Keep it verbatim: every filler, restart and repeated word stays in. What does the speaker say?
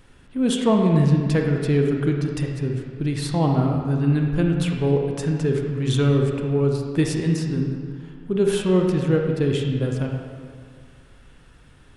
He was strong in his integrity of a good detective, but he saw now that an impenetrable, attentive reserve towards this incident would have served his reputation better.